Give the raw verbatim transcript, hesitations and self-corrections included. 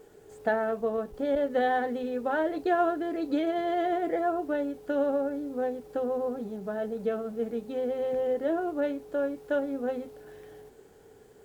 Z tavo tėvelį valgiau ir gėriau, vaitoj, vaitoj, valgiau ir gėriau, vaitoj, toj, vaitoj.